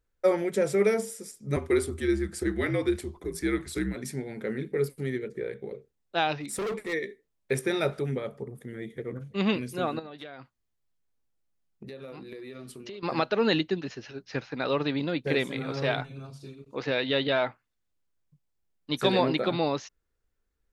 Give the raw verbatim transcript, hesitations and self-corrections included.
Dado muchas horas, no por eso quiere decir que soy bueno, de hecho considero que soy malísimo con Camille, pero es muy divertida de jugar. Ah, sí. Solo que está en la tumba, por lo que me dijeron en Ujú, este No, no, momento. no, ya. Ya la- Ujú. le dieron su Sí, ma- muerte. mataron el ítem de cer- cercenador divino y créeme, o Cercenador sea, divino, sí. o sea, ya, ya, ni Se le cómo, ni nota. cómo